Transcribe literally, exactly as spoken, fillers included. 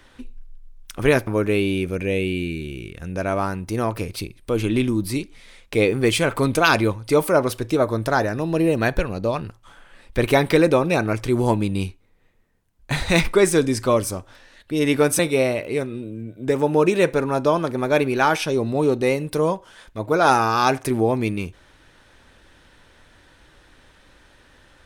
Prima vorrei, vorrei andare avanti, no, ok, sì. Poi c'è l'Iluzzi, che invece al contrario ti offre la prospettiva contraria: non morirei mai per una donna, perché anche le donne hanno altri uomini. Questo è il discorso. Quindi di conseguenza che io devo morire per una donna che magari mi lascia, io muoio dentro, ma quella ha altri uomini.